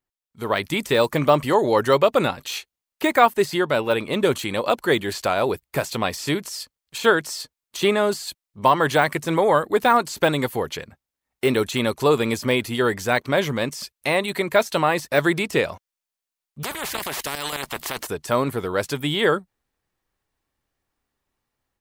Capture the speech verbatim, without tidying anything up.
The right detail can bump your wardrobe up a notch. Kick off this year by letting Indochino upgrade your style with customized suits, shirts, chinos, bomber jackets, and more without spending a fortune. Indochino clothing is made to your exact measurements, and you can customize every detail. Give yourself a style edit that sets the tone for the rest of the year.